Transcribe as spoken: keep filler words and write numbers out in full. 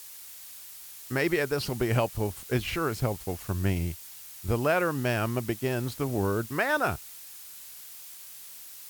Maybe this will be helpful. It sure is helpful for me. The letter Mem begins the word manna.